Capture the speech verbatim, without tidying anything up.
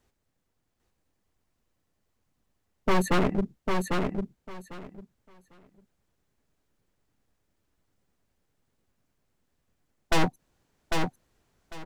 Pois é, pois é, pois é, pois é. Ah, ah, ah.